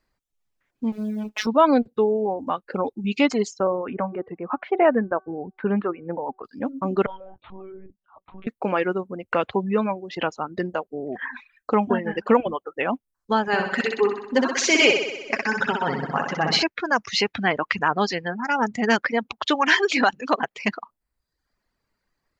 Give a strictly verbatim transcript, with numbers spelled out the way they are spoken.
음 주방은 또 막 그런 위계 질서 이런 게 되게 확실해야 된다고 들은 적이 있는 것 같거든요. 안 그러면 불 불 있고 막 이러다 보니까 더 위험한 곳이라서 안 된다고 그런 거 있는데 맞아요. 그런 건 어떠세요? 맞아요. 그리고 근데 확실히 약간 그런 건 있는 것 같아요. 막 셰프나 부셰프나 이렇게 나눠지는 사람한테는 그냥 복종을 하는 게 맞는 것 같아요.